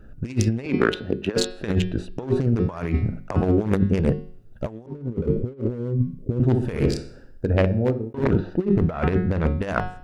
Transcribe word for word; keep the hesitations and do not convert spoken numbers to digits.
These neighbors had just finished disposing the body of a woman in it, a woman with a careworn, wrinkled face that had more of the look of sleep about it than of death.